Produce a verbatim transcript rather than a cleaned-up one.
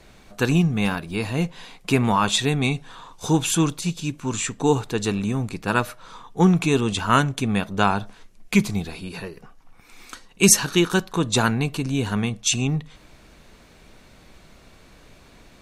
ترین معیار یہ ہے کہ معاشرے میں خوبصورتی کی پرشکوہ تجلیوں کی طرف ان کے رجحان کی مقدار کتنی رہی ہے۔ اس حقیقت کو جاننے کے لیے ہمیں چین